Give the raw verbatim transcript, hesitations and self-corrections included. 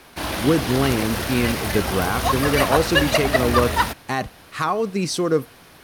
would land in the draft. And we're going to also be taking a look at how the sort of